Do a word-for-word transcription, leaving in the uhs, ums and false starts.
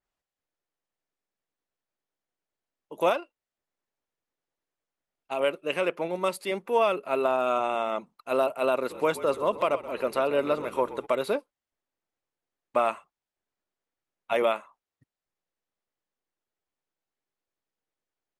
¿Cuál? A ver, déjale, pongo más tiempo a, a la, a la, a las respuestas, ¿no? Para alcanzar a leerlas mejor, ¿te parece? Va, ahí va.